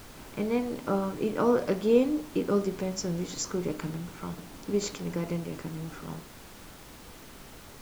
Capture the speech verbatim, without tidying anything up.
and then uh, it all again it all depends on which school they're coming from, which kindergarten they're coming from.